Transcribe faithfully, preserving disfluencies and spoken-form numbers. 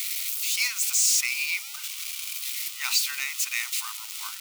He is the same yesterday, today, and forevermore.